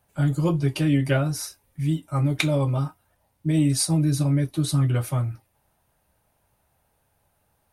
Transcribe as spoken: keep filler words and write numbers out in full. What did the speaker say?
Un groupe de Cayugas vit en Oklahoma, mais ils sont désormais tous anglophones.